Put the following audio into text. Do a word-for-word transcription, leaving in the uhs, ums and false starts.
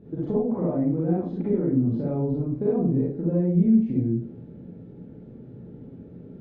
the tall crane without securing themselves and filmed it for their YouTube.